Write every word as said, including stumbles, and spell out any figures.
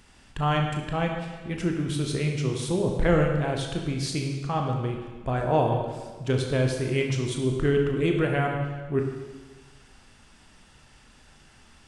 Time to time introduces angels so apparent as to be seen commonly by all, just as the angels who appeared to Abraham were